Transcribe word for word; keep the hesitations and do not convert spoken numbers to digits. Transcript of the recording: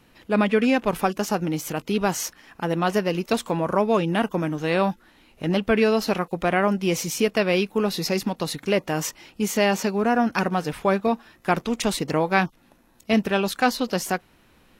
la mayoría por faltas administrativas, además de delitos como robo y narcomenudeo. En el periodo se recuperaron diecisiete vehículos y seis motocicletas y se aseguraron armas de fuego, cartuchos y droga. Entre los casos destacan